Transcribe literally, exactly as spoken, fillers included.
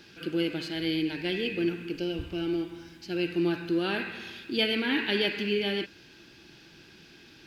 ¿Qué puede pasar en la calle? Bueno, que todos podamos saber cómo actuar y además hay actividades